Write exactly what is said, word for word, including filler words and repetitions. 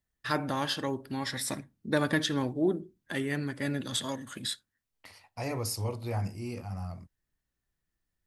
لحد عشرة واتناشر سنة. ده ما كانش موجود أيام ما كان الأسعار رخيصة. ايوه بس برضه يعني ايه، انا